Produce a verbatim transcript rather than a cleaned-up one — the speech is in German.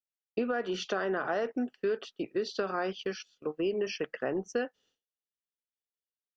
Über die Steiner Alpen führt die österreichisch-slowenische Grenze.